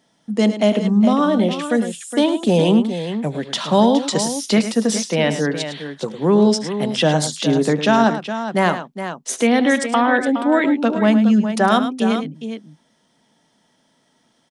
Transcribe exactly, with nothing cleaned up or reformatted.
been admonished for thinking, and we're told to stick to the standards, the rules, and just do their job. Now, standards are important, but when you dump it